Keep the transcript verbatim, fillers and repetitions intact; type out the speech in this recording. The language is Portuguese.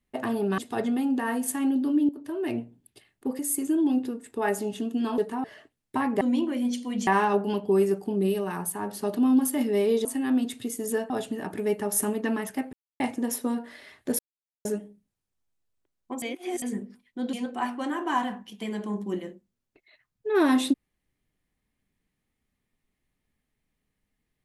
animar, a gente pode emendar e sair no domingo também. Porque precisa muito, tipo, a gente não tá pagar. Domingo a gente podia dar alguma coisa, comer lá, sabe? Só tomar uma cerveja. Sinceramente, precisa ótimo, aproveitar o samba, ainda mais que é perto da sua, da sua casa. Com certeza. No domingo no Parque Guanabara, que tem na Pampulha. Não acho.